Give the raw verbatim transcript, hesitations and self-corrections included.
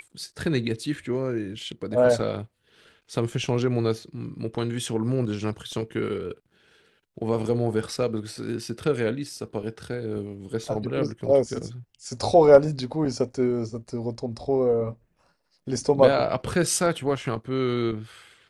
c'est très négatif, tu vois, et je sais pas, des fois, Ouais. ça, ça me fait changer mon, as- mon point de vue sur le monde, et j'ai l'impression que on va vraiment vers ça, parce que c'est c'est très réaliste, ça paraît très euh, Ah, du coup, vraisemblable, c'est qu'en ouais, tout cas. c'est- c'est trop réaliste, du coup, et ça te, ça te retourne trop euh, Ben, l'estomac, quoi. après ça, tu vois, je suis un peu.